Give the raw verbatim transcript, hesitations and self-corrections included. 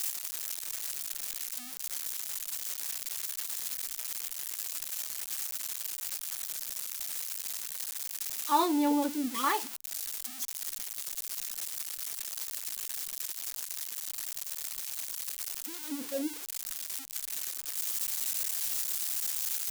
Ờ, nhiều người tìm thấy.